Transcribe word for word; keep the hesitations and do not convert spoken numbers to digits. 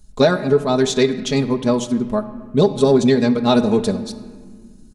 Claire and her father stayed at the chain of hotels through the park. Milton was always near them, but not at the hotels.